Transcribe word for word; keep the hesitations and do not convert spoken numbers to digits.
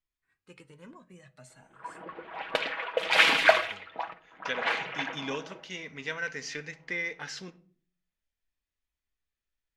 de que tenemos vidas pasadas. Claro, y, y lo otro que me llama la atención de este asunto